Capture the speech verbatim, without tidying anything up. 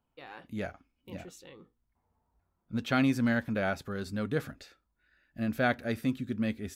Yeah. Yeah. Interesting. Yeah. And the Chinese American diaspora is no different. And in fact, I think you could make a